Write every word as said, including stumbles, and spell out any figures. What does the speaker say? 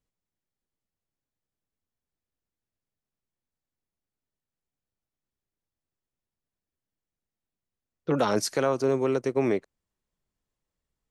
तो डांस के अलावा तूने बोला तेरे को मेक